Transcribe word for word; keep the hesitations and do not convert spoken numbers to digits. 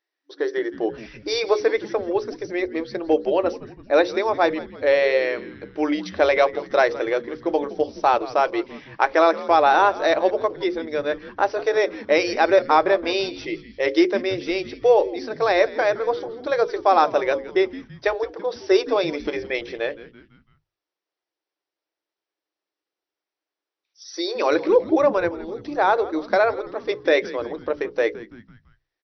músicas dele, pô. E você vê que são músicas que, mesmo sendo bobonas, elas têm uma vibe é, política legal por trás, tá ligado? Que não ficou um bagulho forçado, sabe? Aquela que fala, ah, é Robocop gay, se não me engano, né? Ah, só que é, abre, abre a mente, é gay também é gente. Pô, isso naquela época era um negócio muito legal de se falar, tá ligado? Porque tinha muito preconceito ainda, infelizmente, né? Sim, olha que loucura, mano. É muito irado. Os caras eram muito pra Fentex, mano. Muito pra Fentex.